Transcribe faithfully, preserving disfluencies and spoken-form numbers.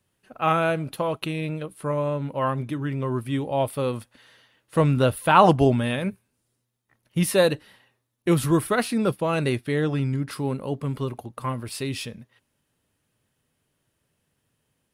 I'm talking from, or I'm reading a review off of, from the Fallible Man. He said, it was refreshing to find a fairly neutral and open political conversation.